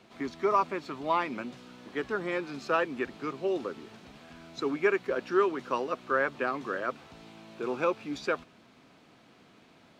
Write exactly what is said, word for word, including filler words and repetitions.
Because good offensive linemen will get their hands inside and get a good hold of you. So we get a, a drill we call up grab, down grab, that'll help you separate